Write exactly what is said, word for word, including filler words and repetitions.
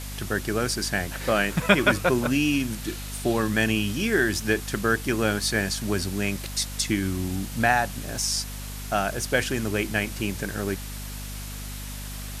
tuberculosis, Hank, but it was believed for many years that tuberculosis was linked to madness, uh, especially in the late nineteenth and early